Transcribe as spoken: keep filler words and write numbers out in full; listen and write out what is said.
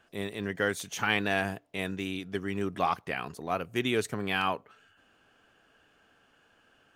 in, in regards to China and the, the renewed lockdowns. A lot of videos coming out